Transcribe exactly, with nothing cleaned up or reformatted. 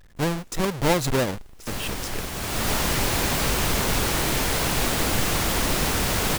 Well, tell Boswell, said Shakespeare.